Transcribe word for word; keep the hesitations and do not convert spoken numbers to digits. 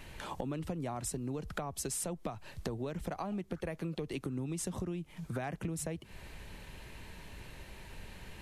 Om in vanjaar se Noord-Kaapse SOPA te hoor, veral met betrekking tot ekonomiese groei, werkloosheid